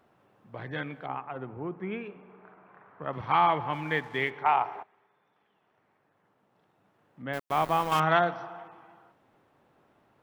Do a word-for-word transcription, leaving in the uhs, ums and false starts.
भजन का अद्भुत ही प्रभाव हमने देखा। मैं बाबा महाराज